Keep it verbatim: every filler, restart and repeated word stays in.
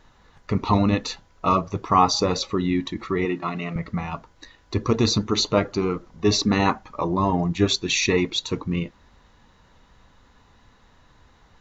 component of the process for you to create a dynamic map. To put this in perspective, this map alone, just the shapes, took me